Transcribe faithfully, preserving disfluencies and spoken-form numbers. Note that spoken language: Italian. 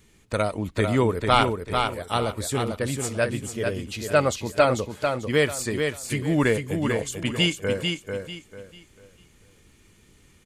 Tra ulteriore parte, parte alla questione vitalizi la dedicherei. Ci stanno ascoltando diverse figure di ospiti.